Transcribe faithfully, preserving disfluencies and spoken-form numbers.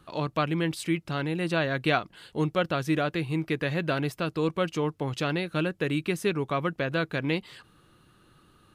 और parliament street थाने ले जाया गया। उन पर ताज़ीरात हिंद के तहत दानिस्ता तौर पर चोट पहुंचाने, गलत तरीके से रुकावट पैदा करने